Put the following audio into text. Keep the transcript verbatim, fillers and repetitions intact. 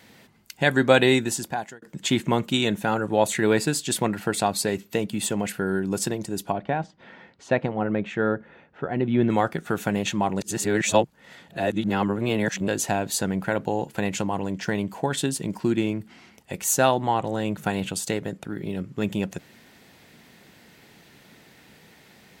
Hey everybody, this is Patrick, the Chief Monkey and founder of Wall Street Oasis. Just wanted to first off say thank you so much for listening to this podcast. Second, wanted to make sure for any of you in the market for financial modeling, uh, the Now Moving in Here does have some incredible financial modeling training courses, including Excel modeling, financial statement through, you know, linking up the